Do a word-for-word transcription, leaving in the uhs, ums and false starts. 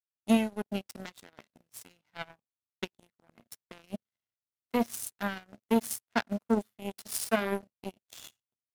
you would need to measure it and see how big you want it to be. This um, this pattern calls for you to sew each